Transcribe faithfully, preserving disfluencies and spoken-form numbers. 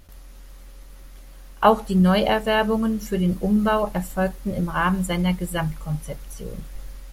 Auch die Neuerwerbungen für den Umbau erfolgten im Rahmen seiner Gesamtkonzeption.